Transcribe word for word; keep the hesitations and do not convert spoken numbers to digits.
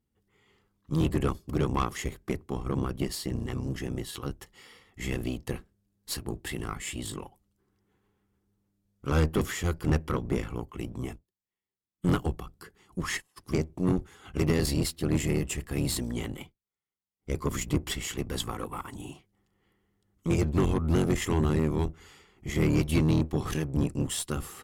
Nikdo, kdo má všech pět pohromadě, si nemůže myslet, že vítr sebou přináší zlo. Léto však neproběhlo klidně. Naopak, už v květnu lidé zjistili, že je čekají změny. Jako vždy přišli bez varování. Jednoho dne vyšlo najevo, že jediný pohřební ústav